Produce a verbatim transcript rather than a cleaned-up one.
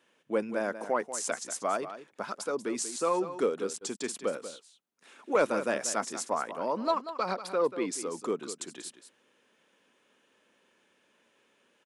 When they're quite satisfied, perhaps they'll be so good as to disperse. Whether they're satisfied or not, perhaps they'll be so good as to disperse.